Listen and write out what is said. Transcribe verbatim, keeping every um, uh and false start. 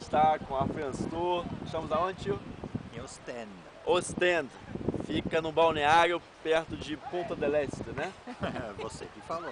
Está com a Friends Tour. Estamos aonde, tio? Em Ostend. Ostend. Fica no balneário perto de Punta del Este, né? Você que falou.